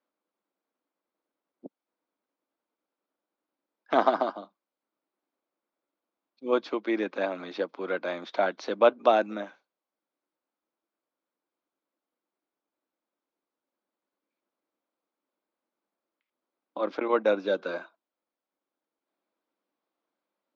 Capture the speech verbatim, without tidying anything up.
वो छुप ही रहता है हमेशा पूरा टाइम स्टार्ट से बट बाद में। और फिर वो डर जाता है।